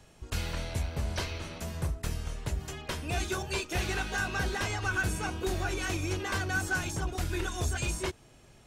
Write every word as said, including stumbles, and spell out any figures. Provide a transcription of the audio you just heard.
Ngayong ika'y ganap na malaya, mahal sa buhay ay hinana sa isang mong binuo sa isip.